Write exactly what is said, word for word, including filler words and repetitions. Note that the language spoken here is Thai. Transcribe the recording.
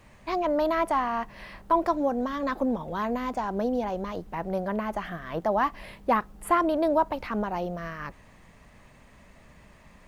ถ้างั้นไม่น่าจะต้องกังวลมากนะคุณหมอว่าน่าจะไม่มีอะไรมากอีกแป๊บนึงก็น่าจะหายแต่ว่าอยากทราบนิดนึงว่าไปทำอะไรมา